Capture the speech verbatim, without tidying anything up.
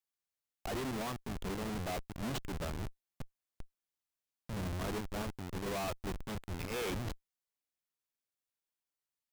I didn't want them to learn about the Easter Bunny. I didn't want them to go out with hunting eggs.